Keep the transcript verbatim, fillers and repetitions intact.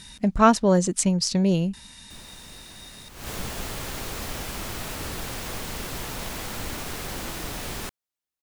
Impossible as it seems to me.